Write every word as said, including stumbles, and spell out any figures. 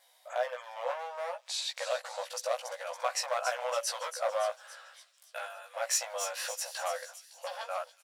einem Monat, genau, ich komme auf das Datum, genau, maximal einen Monat zurück, aber äh, maximal vierzehn Tage runterladen.